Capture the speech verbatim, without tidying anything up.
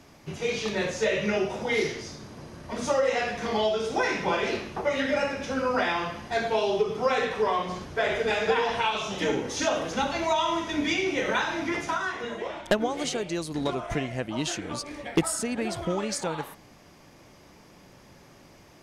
that said no quiz. I'm sorry I had to come all this way, buddy, but you're gonna have to turn around and follow the breadcrumbs back to that little house of yours. Chill, there's nothing wrong with them being here. We're having a good time. And while the show deals with a lot of pretty heavy issues, it's C B's horny stone of